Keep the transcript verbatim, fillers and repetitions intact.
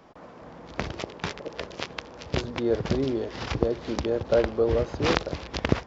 сбер привет я тебя так была света